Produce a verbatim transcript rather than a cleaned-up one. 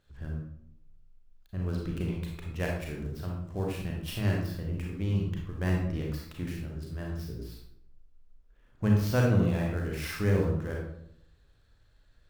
of him, and was beginning to conjecture that some fortunate chance had intervened to prevent the execution of his menaces, when suddenly I heard a shrill and dread